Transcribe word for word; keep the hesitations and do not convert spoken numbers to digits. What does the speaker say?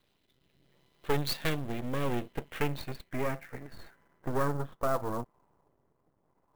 Prince Henry married the Princess Beatrice, the eldest Barbara.